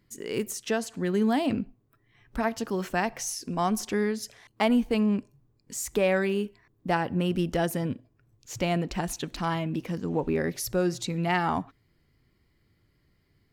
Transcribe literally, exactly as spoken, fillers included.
It's just really lame. Practical effects, monsters, anything scary that maybe doesn't stand the test of time because of what we are exposed to now.